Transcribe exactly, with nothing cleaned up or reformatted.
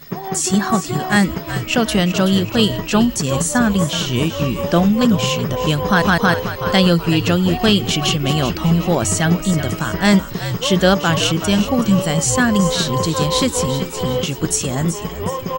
七号提案授权州议会终结萨令时与冬令时的变换，但由于州议会迟迟没有通过相应的法案，使得把时间固定在萨令时这件事情停滞不前。